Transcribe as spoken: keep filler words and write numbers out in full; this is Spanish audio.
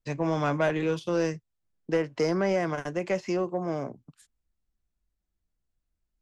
es como más valioso de, del tema y además de que ha sido como